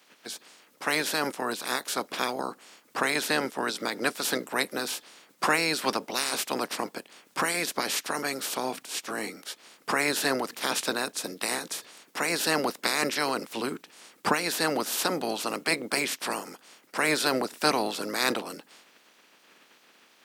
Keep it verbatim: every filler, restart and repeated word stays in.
Praise him for his acts of power. Praise him for his magnificent greatness. Praise with a blast on the trumpet. Praise by strumming soft strings. Praise him with castanets and dance. Praise him with banjo and flute. Praise him with cymbals and a big bass drum. Praise him with fiddles and mandolin.